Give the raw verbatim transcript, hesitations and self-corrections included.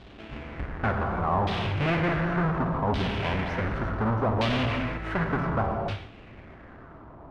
As of now, more than thirty thousand farm census pins are running satisfied.